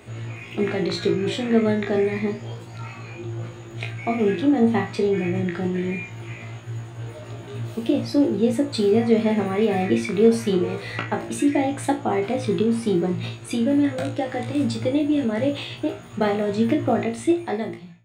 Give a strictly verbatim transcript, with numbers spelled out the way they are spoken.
उनका distribution govern करना है और उनकी मैन्युफैक्चरिंग गवर्न करनी है। ओके okay, सो so ये सब चीज़ें जो है हमारी आएंगी शेड्यूल सी में। अब इसी का एक सब पार्ट है शेड्यूल सी वन। सी वन में हम लोग क्या करते हैं, जितने भी हमारे बायोलॉजिकल प्रोडक्ट से अलग हैं